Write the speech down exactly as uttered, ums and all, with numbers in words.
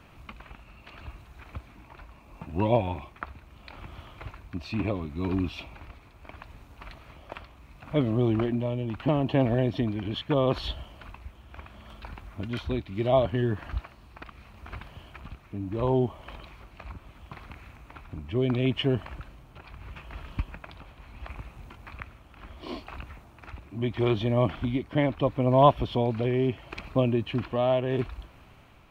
raw and see how it goes. I haven't really written down any content or anything to discuss. I just like to get out here and go enjoy nature, because you know, you get cramped up in an office all day Monday through Friday,